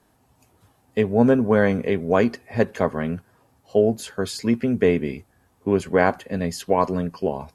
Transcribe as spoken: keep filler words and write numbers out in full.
A woman wearing a white headcovering holds her sleeping baby, who is wrapped in a swaddling cloth.